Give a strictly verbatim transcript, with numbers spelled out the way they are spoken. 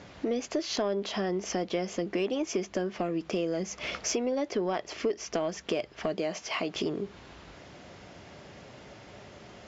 Mister Sean Chan suggests a grading system for retailers, similar to what food stalls get for their hygiene.